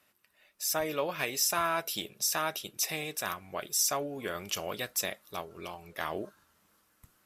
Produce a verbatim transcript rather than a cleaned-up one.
細佬喺沙田沙田車站圍收養左一隻流浪狗